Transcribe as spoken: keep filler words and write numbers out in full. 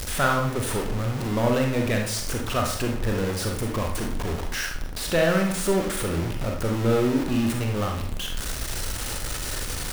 found the footman lolling against the clustered pillars of the Gothic porch, staring thoughtfully at the low evening light.